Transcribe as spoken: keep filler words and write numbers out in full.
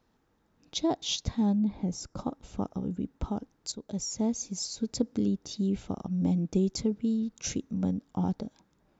Judge Tan has called for A report to assess his suitability for A mandatory treatment order